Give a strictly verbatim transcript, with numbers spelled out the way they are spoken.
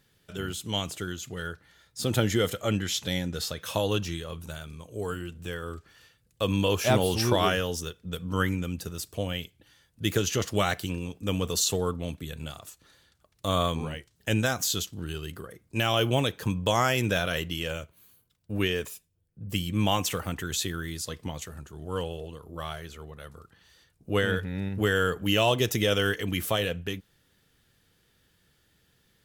There's monsters where sometimes you have to understand the psychology of them or their emotional Absolutely. trials that, that bring them to this point, because just whacking them with a sword won't be enough. Um, right. And that's just really great. Now, I want to combine that idea with the Monster Hunter series, like Monster Hunter World or Rise or whatever, where mm-hmm. where we all get together and we fight a big